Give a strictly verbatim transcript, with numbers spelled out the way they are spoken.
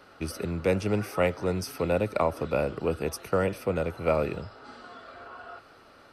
used in Benjamin Franklin's phonetic alphabet with its current phonetic value.